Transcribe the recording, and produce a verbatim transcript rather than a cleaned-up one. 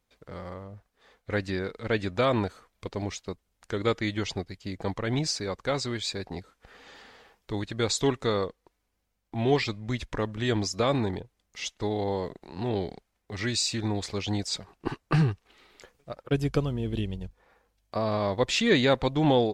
ради, ради данных, потому что когда ты идешь на такие компромиссы и отказываешься от них, то у тебя столько может быть проблем с данными, что, ну, жизнь сильно усложнится. Ради экономии времени. А, вообще, я подумал